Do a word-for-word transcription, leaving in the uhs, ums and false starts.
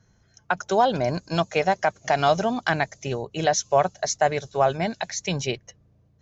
Actualment no queda cap canòdrom en actiu i l'esport està virtualment extingit.